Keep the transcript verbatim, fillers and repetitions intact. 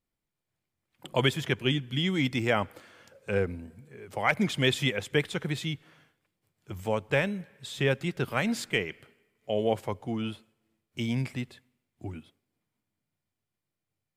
Og hvis vi skal blive i det her øh, forretningsmæssige aspekt, så kan vi sige, hvordan ser dit regnskab over for Gud egentligt ud?